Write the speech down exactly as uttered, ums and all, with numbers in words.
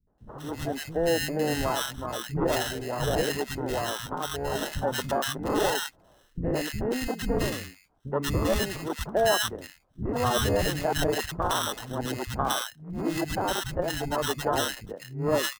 It was full moon last night. Yeah, we are over to our cowboys on the back of the porch. And in the game, the Mannings were talking. Eli Manning had made a promise when he retired. He would not attend another Giants game. Right.